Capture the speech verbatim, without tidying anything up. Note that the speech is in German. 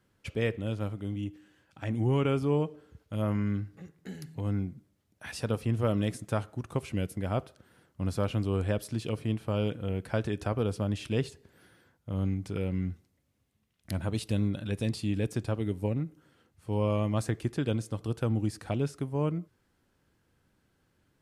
spät, ne? Es war irgendwie ein Uhr oder so. Ähm, und ich hatte auf jeden Fall am nächsten Tag gut Kopfschmerzen gehabt. Und es war schon so herbstlich auf jeden Fall. Äh, kalte Etappe, das war nicht schlecht. Und ähm, dann habe ich dann letztendlich die letzte Etappe gewonnen vor Marcel Kittel. Dann ist noch Dritter Maurice Kalles geworden.